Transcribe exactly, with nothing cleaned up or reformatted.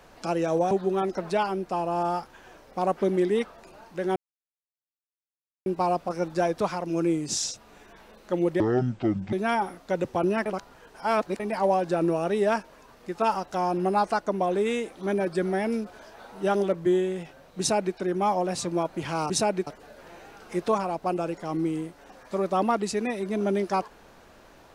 karyawan, hubungan kerja antara para pemilik dengan para pekerja itu harmonis. Kemudian tentunya ke depannya ini awal Januari ya, kita akan menata kembali manajemen yang lebih bisa diterima oleh semua pihak. Bisa di, itu harapan dari kami. Terutama di sini ingin meningkat